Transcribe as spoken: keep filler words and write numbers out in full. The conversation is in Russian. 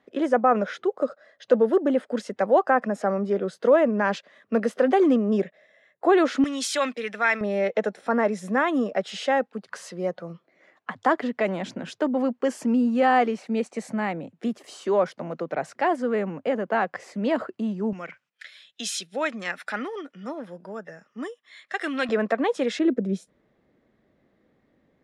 или забавных штуках, чтобы вы были в курсе того, как на самом деле устроен наш многострадальный мир. Коли уж мы несем перед вами этот фонарь знаний, очищая путь к свету. А также, конечно, чтобы вы посмеялись вместе с нами. Ведь все, что мы тут рассказываем, это так, смех и юмор. И сегодня, в канун Нового года, мы, как и многие в интернете, решили подвести